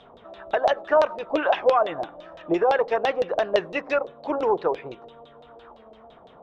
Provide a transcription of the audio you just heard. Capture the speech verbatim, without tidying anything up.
الأذكار في كل أحوالنا، لذلك نجد أن الذكر كله توحيد.